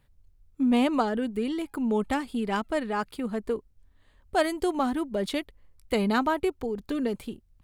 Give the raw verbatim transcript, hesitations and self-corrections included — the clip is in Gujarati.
મેં મારું દિલ એક મોટા હીરા પર રાખ્યું હતું, પરંતુ મારું બજેટ તેના માટે પૂરતું નથી.